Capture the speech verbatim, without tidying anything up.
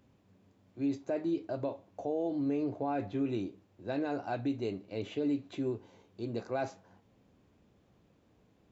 we studied about Koh Mui Hiang Julie, Zainal Abidin and Shirley Chew in the class